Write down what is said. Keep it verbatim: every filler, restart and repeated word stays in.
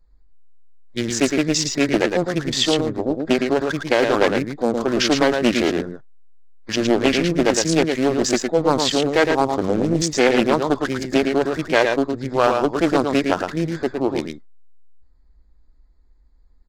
Il s'est félicité de la contribution du groupe P F O Africa dans la lutte contre le chômage des jeunes. Je me réjouis de la signature de cette convention cadre entre mon ministère et l'entreprise P F O Africa Côte d'Ivoire représentée par Cliff Kouri.